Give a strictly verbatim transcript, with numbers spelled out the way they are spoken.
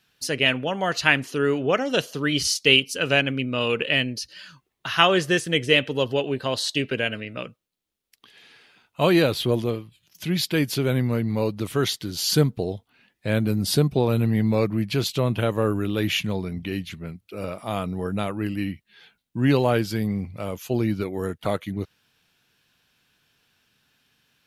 So again, one more time through, what are the three states of enemy mode, and how is this an example of what we call stupid enemy mode? Oh, yes. Well, the three states of enemy mode, the first is simple. And in simple enemy mode, we just don't have our relational engagement uh, on. We're not really realizing uh, fully that we're talking with